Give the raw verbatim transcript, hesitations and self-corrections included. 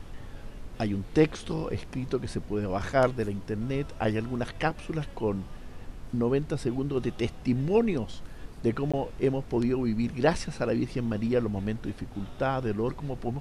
Hay un texto escrito que se puede bajar de la internet, hay algunas cápsulas con noventa segundos de testimonios de cómo hemos podido vivir gracias a la Virgen María los momentos de dificultad, de dolor, cómo podemos